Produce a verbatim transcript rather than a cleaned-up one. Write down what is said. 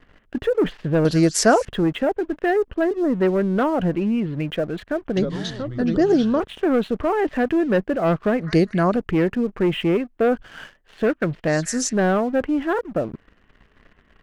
The two were civility itself to each other, but very plainly they were not at ease in each other's company, and Billy, much to her surprise, had to admit that Arkwright did not appear to appreciate the circumstances now that he had them.